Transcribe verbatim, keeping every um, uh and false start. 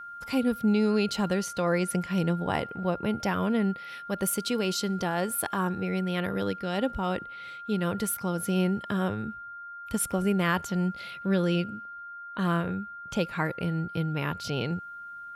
kind of knew each other's stories and kind of what, what went down and what the situation does. Um, Mary and Leanne are really good about, you know, disclosing, um, disclosing that and really, um, take heart in, in matching.